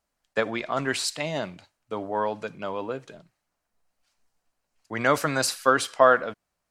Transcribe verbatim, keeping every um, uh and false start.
that we understand the world that Noah lived in. We know from this first part of